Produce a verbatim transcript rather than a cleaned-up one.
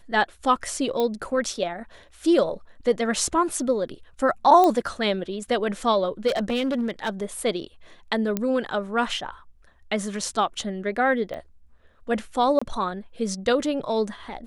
that foxy old courtier, feel that the responsibility for all the calamities that would follow the abandonment of the city and the ruin of Russia, as Rostopchin regarded it, would fall upon his doting old head.